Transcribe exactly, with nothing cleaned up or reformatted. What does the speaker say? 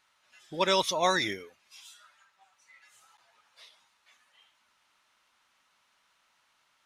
What else are you?